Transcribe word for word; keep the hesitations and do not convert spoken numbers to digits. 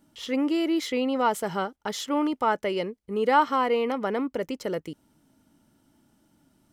शृङ्गेरी श्रीनिवासः अश्रूणि पातयन् निराहारेण वनं प्रति चलति।